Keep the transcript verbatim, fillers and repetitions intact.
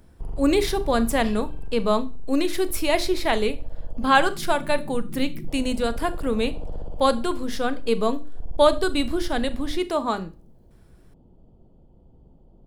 ঊনিশশো পঞ্চান্ন এবং ঊনিশশো ছিয়াশি সালে ভারত সরকার কর্তৃক তিনি যথাক্রমে পদ্মভূষণ এবং পদ্মবিভূষণে ভূষিত হন।